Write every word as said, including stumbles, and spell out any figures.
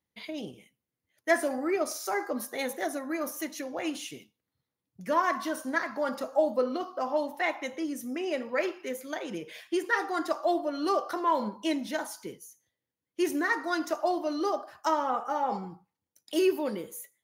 hand. There's a real circumstance. There's a real situation. God just not going to overlook the whole fact that these men raped this lady. He's not going to overlook, come on, injustice. He's not going to overlook uh, um, evilness.